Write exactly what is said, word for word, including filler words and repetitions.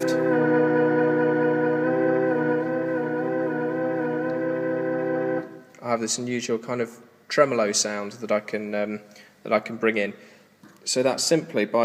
I have this unusual kind of tremolo sound that I can um, that I can bring in. So that's simply by